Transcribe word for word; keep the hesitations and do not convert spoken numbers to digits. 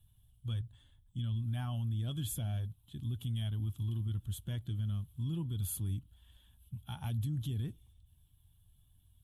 But, you know, now on the other side, looking at it with a little bit of perspective and a little bit of sleep, I, I do get it.